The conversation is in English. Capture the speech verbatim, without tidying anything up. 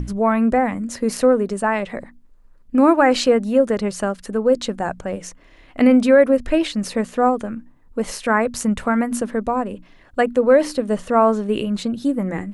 warring barons who sorely desired her, nor why she had yielded herself to the witch of that place, and endured with patience her thraldom, with stripes and torments of her body, like the worst of the thralls of the ancient heathen men.